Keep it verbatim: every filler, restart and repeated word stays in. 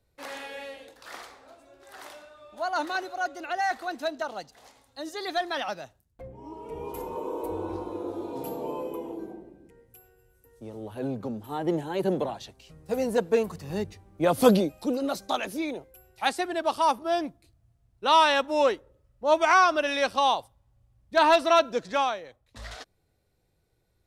والله ماني برد عليك وانت مدرج، انزل لي في الملعبه. يلا هلقم، هذه نهايه انبراشك. تبي نزبينك وتهج؟ يا فقي كل الناس طالع فينا. تحسبني بخاف منك؟ لا يا ابوي، مو بعامر اللي يخاف. جهز ردك جايك.